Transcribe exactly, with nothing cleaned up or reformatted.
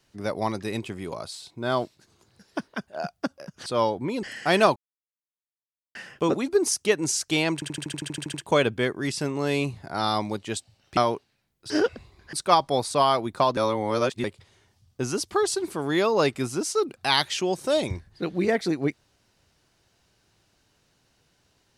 that wanted to interview us. Now, uh, so me and I know, but we've been getting scammed quite a bit recently. Um, with just out, Scott Ball saw it. We called the other one. We're like, is this person for real? Like, is this an actual thing? So we actually we.